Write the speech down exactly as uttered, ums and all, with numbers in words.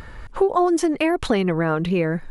Who owns an airplane around here?